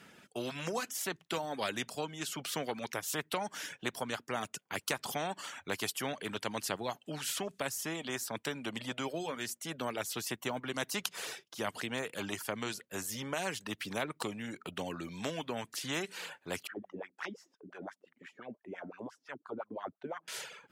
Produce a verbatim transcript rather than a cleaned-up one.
Au mois de septembre, les premiers soupçons remontent à sept ans, les premières plaintes à quatre ans. La question est notamment de savoir où sont passés les centaines de milliers d'euros investis dans la société emblématique qui imprimait les fameuses images d'Épinal connues dans le monde entier. L'actuelle directrice de l'institution est un ancien collaborateur